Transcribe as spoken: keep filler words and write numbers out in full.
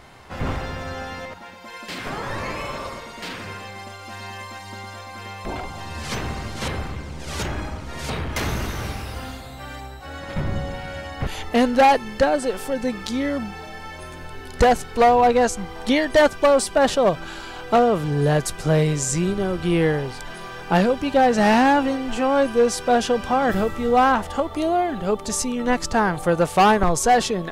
And that does it for the Gear Death Blow, I guess, Gear Death Blow special of Let's Play Xenogears. I hope you guys have enjoyed this special part. Hope you laughed, hope you learned. Hope to see you next time for the final session